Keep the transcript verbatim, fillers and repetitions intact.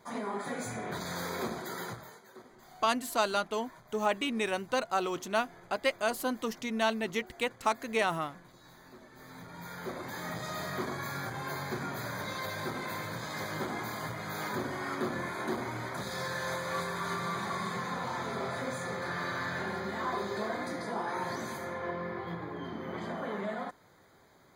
ਪੰਜ ਸਾਲਾਂ ਤੋਂ ਤੁਹਾਡੀ ਨਿਰੰਤਰ ਆਲੋਚਨਾ ਅਤੇ ਅਸੰਤੁਸ਼ਟੀ ਨਾਲ ਨਜਿੱਠ ਕੇ ਥੱਕ ਗਿਆ ਹਾਂ।